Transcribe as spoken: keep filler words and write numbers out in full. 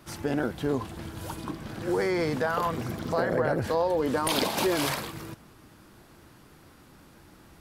Spinner too. Way down, five racks all the way down the chin.